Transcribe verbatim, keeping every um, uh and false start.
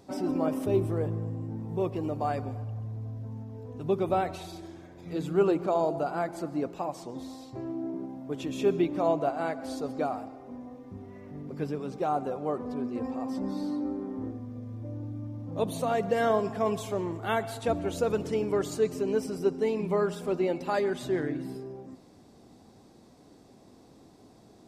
This is my favorite book in the Bible. The book of Acts is really called the Acts of the Apostles, which it should be called the Acts of God, because it was God that worked through the apostles. Upside down comes from Acts chapter seventeen, verse six, and this is the theme verse for the entire series.